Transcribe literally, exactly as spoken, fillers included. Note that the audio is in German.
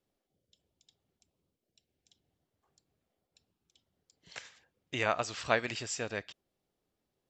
Ja, also freiwillig ist ja der